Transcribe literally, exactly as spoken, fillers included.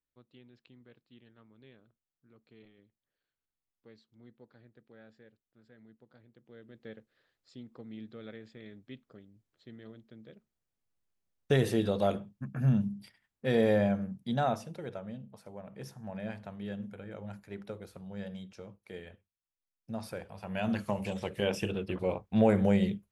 o tienes que invertir en la moneda, lo que pues muy poca gente puede hacer. No sé, muy poca gente puede meter cinco mil dólares en Bitcoin, ¿sí me hago entender? Sí, sí, total. Eh, y nada, siento que también, o sea, bueno, esas monedas están bien, pero hay algunas cripto que son muy de nicho, que no sé, o sea, me dan desconfianza que decirte, tipo, muy, muy